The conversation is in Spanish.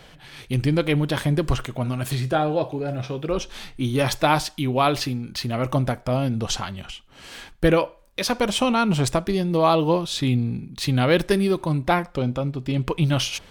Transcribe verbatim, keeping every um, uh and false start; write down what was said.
Y entiendo que hay mucha gente pues que cuando necesita algo acude a nosotros y ya estás igual sin, sin haber contactado en dos años. Pero esa persona nos está pidiendo algo sin, sin haber tenido contacto en tanto tiempo y nos,